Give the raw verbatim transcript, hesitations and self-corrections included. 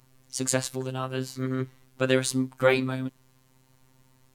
successful than others. Mm-hmm. But there are some great moments.